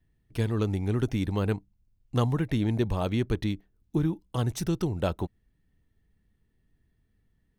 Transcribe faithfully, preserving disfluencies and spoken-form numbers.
ക്കാനുള്ള നിങ്ങളുടെ തീരുമാനം നമ്മുടെ ടീമിന്റെ ഭാവിയെപ്പറ്റി ഒരു അനിശ്ചിതത്വം ഉണ്ടാക്കും.